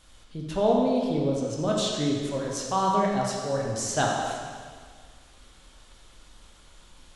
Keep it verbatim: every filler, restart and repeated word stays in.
He told me he was as much grieved for his father as for himself.